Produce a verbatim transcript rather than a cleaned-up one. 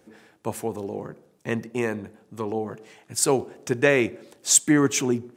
before the Lord and in the Lord. And so today, spiritually